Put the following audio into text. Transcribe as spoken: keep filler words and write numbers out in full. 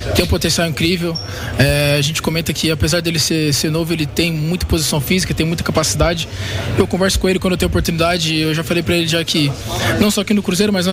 Tem um potencial incrível, é, a gente comenta que apesar dele ser, ser novo, ele tem muita posição física, tem muita capacidade. Eu converso com ele quando eu tenho oportunidade, eu já falei pra ele já que, não só aqui no Cruzeiro, mas